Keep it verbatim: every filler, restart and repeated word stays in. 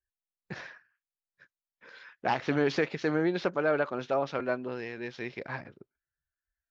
Ah, se me, se- es que se me vino esa palabra cuando estábamos hablando de, de eso y dije, ah,